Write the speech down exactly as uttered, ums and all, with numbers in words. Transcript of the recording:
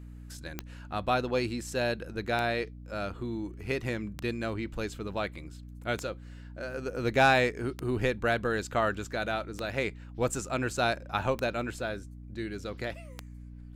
accident. Uh, by the way, he said the guy uh, who hit him didn't know he plays for the Vikings. All right, so uh, the, the guy who, who hit Bradbury's car just got out and was like, hey, what's this undersized? I hope that undersized dude is okay.